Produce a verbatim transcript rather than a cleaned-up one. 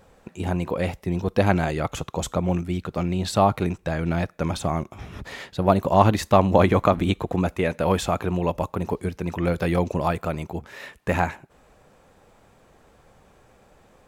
ihan niin kuin ehti niin kuin tehdä nämä jaksot, koska mun viikot on niin saakelin täynnä, että mä saan, se vaan niin kuin ahdistaa mua joka viikko, kun mä tiedän, että oi saakeli, mulla on pakko niin kuin yrittää niin kuin löytää jonkun aikaa niin kuin tehdä